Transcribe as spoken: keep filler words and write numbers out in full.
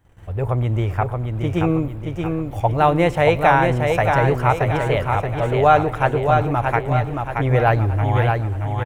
ด้วยความยินดีครับจริงๆจริงๆของเราเนี่ยใช้การใส่ใจลูกค้าเป็นพิเศษครับเรารู้ว่าลูกค้าทุกคนที่มาพักเนี่ยมีเวลาอยู่น้อย